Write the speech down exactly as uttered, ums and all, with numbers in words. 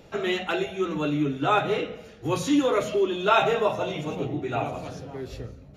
में अलीयुन वलीयुल्लाह वसी और रसूलुल्लाह व खलीफतुहु बिला फख्र।